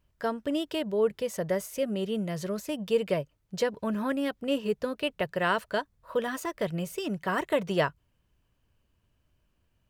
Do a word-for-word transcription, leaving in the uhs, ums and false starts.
Company के board के सदस्य मेरी नज़रों से गिर गए जब उन्होंने अपने हितों के टकराव का खुलासा करने से इनकार कर दिया।